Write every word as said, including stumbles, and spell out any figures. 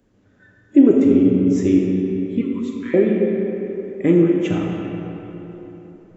Timothy said he was a very angry child.